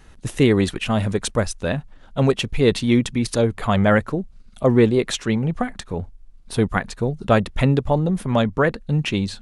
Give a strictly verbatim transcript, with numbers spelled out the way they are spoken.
The theories which I have expressed there, and which appear to you to be so chimerical, are really extremely practical. So practical that I depend upon them for my bread and cheese.